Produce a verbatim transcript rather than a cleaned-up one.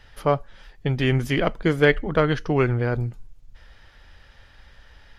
indem sie abgesägt oder gestohlen werden.